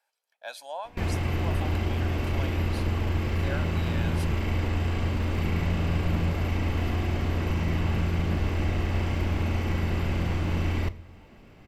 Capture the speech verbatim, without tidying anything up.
As long as the U F O community claims there is